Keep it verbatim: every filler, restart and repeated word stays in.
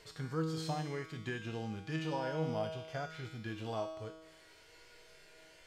This converts the sine wave to digital, and the digital I O module captures the digital output